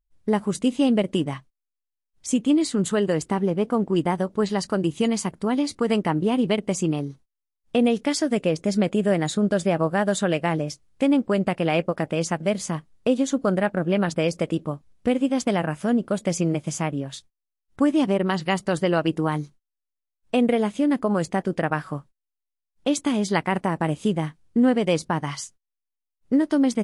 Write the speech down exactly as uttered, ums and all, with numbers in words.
La justicia invertida. Si tienes un sueldo estable, ve con cuidado, pues las condiciones actuales pueden cambiar y verte sin él. En el caso de que estés metido en asuntos de abogados o legales, ten en cuenta que la época te es adversa, ello supondrá problemas de este tipo, pérdidas de la razón y costes innecesarios. Puede haber más gastos de lo habitual. En relación a cómo está tu trabajo. Esta es la carta aparecida, nueve de espadas. No tomes decisiones